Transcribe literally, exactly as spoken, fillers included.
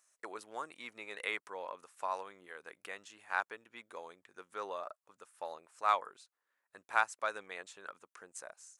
It was one evening in April of the following year that Genji happened to be going to the villa of the falling flowers, and passed by the mansion of the princess.